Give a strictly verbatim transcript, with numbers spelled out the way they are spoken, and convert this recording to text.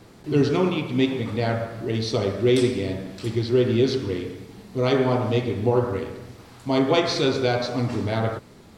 There's no need to make McNabb Rayside great again, because it already is great, but I want to make it more great. My wife says that's ungrammatical.